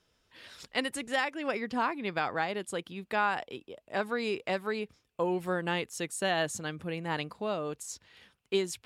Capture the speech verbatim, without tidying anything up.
And it's exactly what you're talking about, right? It's like you've got every every overnight success, and I'm putting that in quotes, is